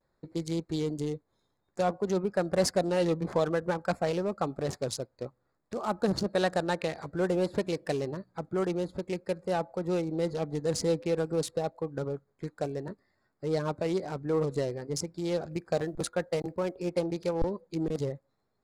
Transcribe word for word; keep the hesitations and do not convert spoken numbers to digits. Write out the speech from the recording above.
PPG, PNG, तो आपको जो भी कंप्रेस करना है, जो भी फॉर्मेट में आपका फाइल है वो कंप्रेस कर सकते हो। तो आपको सबसे पहला करना क्या है, अपलोड इमेज पे क्लिक कर लेना है। अपलोड इमेज पे क्लिक करते आपको जो इमेज आप जिधर सेव किए रहोगे उस पर आपको डबल क्लिक कर लेना है। यहाँ पर ये अपलोड हो जाएगा। जैसे कि ये अभी करंट उसका ten point eight M B का वो इमेज है,